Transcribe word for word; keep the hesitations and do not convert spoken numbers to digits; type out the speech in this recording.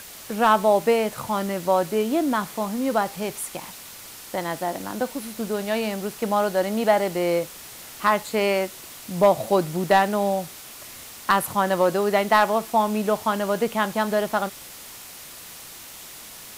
روابط، خانواده، یه مفاهیمی رو باید حفظ کرد به نظر من، به خصوص تو دنیای امروز که ما رو داره میبره به هرچه با خود بودن و از خانواده بودن، در واقع فامیل و خانواده کم کم داره فقط